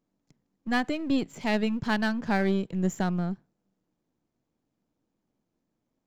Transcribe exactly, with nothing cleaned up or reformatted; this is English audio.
Nothing beats having Panang Curry in the summer